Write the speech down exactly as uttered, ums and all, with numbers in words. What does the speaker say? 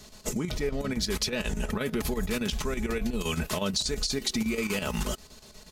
Weekday mornings at ten, right before Dennis Prager at noon on six sixty A M.